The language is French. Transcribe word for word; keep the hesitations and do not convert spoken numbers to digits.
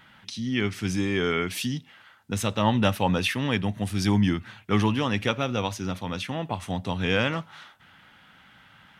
qui faisait fi d'un certain nombre d'informations et donc on faisait au mieux. Là, aujourd'hui, on est capable d'avoir ces informations, parfois en temps réel.